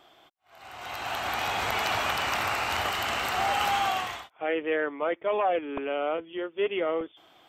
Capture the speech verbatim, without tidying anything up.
Hi there, Michael. I love your videos.